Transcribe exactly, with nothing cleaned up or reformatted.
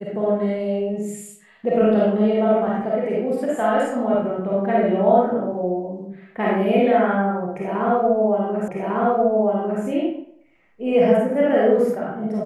te pones de pronto alguna hierba aromática que te guste, ¿sabes? Como de pronto canelón o canela o clavo o algo, clavo o algo así, y dejas que se reduzca. Entonces,